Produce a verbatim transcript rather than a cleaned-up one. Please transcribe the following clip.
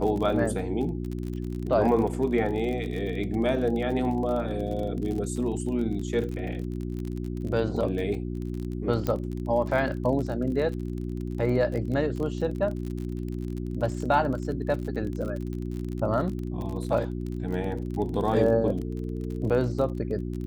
هو بقى تمام. المساهمين طيب هم المفروض يعني ايه اجمالا يعني هم بيمثلوا اصول الشركه يعني بالظبط ولا ايه؟ بالظبط هو فعلا هو المساهمين ديت هي اجمالي اصول الشركه بس بعد ما تسد كافه الالتزامات. تمام اه صح طيب. تمام والضرايب آه كله بالظبط كده.